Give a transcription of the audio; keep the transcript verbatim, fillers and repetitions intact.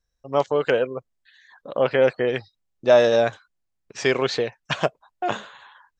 No puedo creerlo. Ok, ok. Ya, ya, ya. Sí, rushé.